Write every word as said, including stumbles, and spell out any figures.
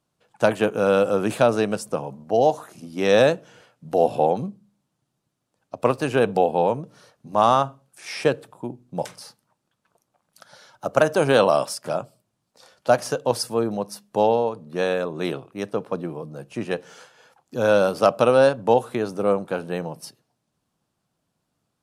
Takže e, vycházejme z toho. Boh je Bohom a pretože je Bohom, má všetku moc. A pretože je láska, tak se o svoju moc podelil. Je to podivuhodné. Čiže e, za prvé, Boh je zdrojom každej moci.